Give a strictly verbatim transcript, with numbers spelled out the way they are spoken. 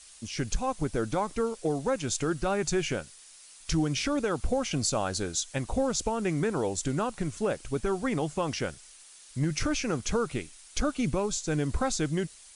should talk with their doctor or registered dietitian to ensure their portion sizes and corresponding minerals do not conflict with their renal function. Nutrition of turkey. Turkey boasts an impressive nutrition.